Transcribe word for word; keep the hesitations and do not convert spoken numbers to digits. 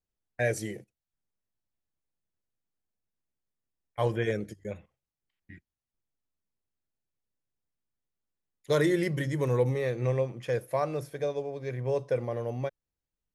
Eh sì, autentica. Guarda, io i libri tipo non l'ho mai, non l'ho- cioè fanno sfegato proprio di Harry Potter, ma non ho mai